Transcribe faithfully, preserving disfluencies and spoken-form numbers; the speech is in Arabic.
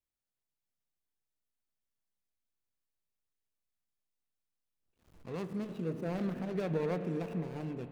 خلاص ماشي، بس اهم حاجه بهارات اللحمه عندك.